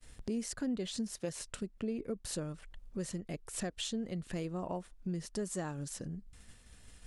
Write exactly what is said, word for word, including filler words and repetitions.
These conditions were strictly observed, with an exception in favor of Mister Sarrazin.